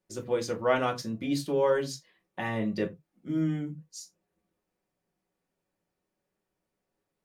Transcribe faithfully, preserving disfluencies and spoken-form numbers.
is the voice of Rhinox in Beast Wars, and uh, mm,